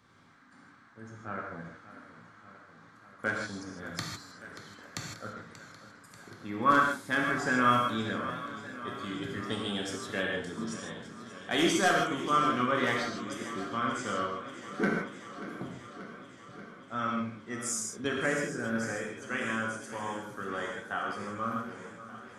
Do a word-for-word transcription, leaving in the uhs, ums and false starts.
Where's the PowerPoint? Questions and answers. Okay. If you want ten percent off email, if, you, if you're thinking of subscribing to this thing. I used to have a coupon, but nobody actually used the coupon, so... um, it's, their prices are on the site. It's, right now it's twelve for like a thousand a month.